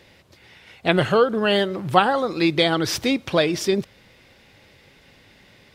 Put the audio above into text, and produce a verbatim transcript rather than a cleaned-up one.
And the herd ran violently down a steep place in